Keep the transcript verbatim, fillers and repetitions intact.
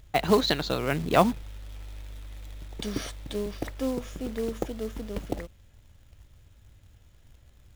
Hosten och servern, ja. Doof, doof, doofy, doofy, doofy, doofy, doofy.